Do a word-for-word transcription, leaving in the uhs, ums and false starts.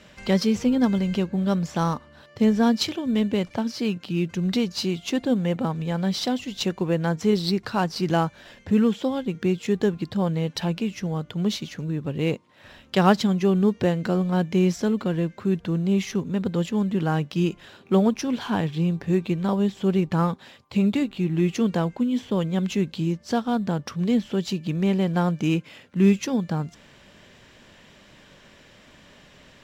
Gaji singing amalinke gungamsa. Tenzan chilo membe takji gi dumdeji chodo mebam yana shashu chekube na ze ri khaji la pilu soarik be chodo gi thone thagi chungwa tumushi chungwi bare. Kya changjo no bengal nga de sal kare khu tu ne shu meba dojong du la gi longchul ha rin phe gi nawe sori dang tengde gi lujung da kuni so nyamju gi zaga da thumne soji gi mele nang de lujung da